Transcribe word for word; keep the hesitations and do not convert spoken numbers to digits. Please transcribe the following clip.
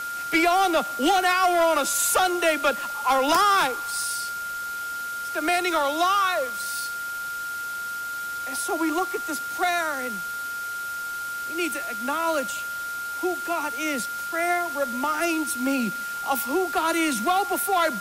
beyond the one hour on a Sunday, but our lives. It's demanding our lives. And so we look at this prayer and we need to acknowledge who God is. Prayer reminds me of who God is. Well before I